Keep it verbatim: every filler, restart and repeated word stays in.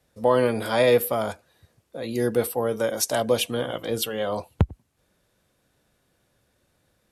Born in Haifa a year before the establishment of Israel.